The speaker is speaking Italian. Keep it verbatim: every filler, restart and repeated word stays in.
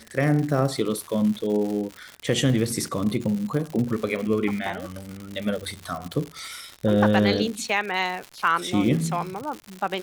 trenta, sia lo sconto, cioè ci sono diversi sconti comunque, comunque lo paghiamo due euro in meno, non nemmeno così tanto. Va bene, Eh, l'insieme fanno, sì, insomma, va, va ben-